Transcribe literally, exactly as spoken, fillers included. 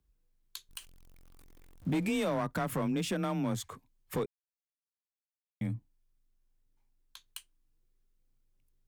Begin your waka from National Mosque for